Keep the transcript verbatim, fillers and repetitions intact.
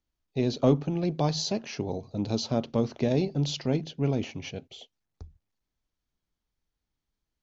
He is openly bisexual and has had both gay and straight relationships.